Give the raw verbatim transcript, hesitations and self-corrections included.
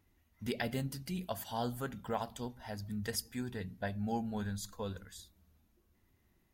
The identity of Halvard Grotop has been disputed by more modern scholars.